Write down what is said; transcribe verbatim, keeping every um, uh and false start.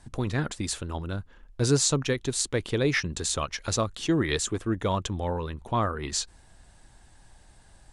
point out these phenomena as a subject of speculation to such as are curious with regard to moral inquiries.